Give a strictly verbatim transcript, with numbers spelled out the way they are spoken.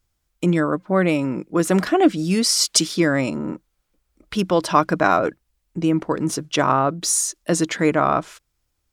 in your reporting was I'm kind of used to hearing people talk about the importance of jobs as a trade-off,